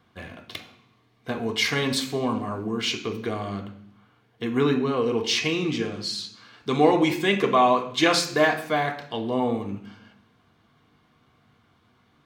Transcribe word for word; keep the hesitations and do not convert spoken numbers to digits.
that. That will transform our worship of God. It really will. It'll change us. The more we think about just that fact alone,